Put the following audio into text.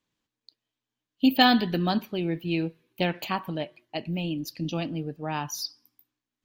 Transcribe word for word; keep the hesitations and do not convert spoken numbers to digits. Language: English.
He founded the monthly review "Der Katholik" at Mainz conjointly with Rass.